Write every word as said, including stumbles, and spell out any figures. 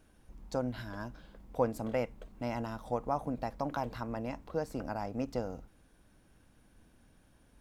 จนหาผลสำเร็จในอนาคตว่าคุณแตกต้องการทำอันเนี้ยเพื่อสิ่งอะไรไม่เจอ